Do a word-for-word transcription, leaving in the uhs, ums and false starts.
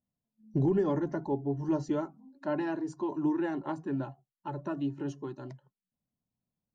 Gune horretako populazioa kareharrizko lurrean hazten da, artadi freskoetan.